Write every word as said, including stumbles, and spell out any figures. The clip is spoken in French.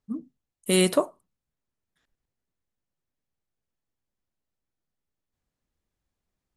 Et toi?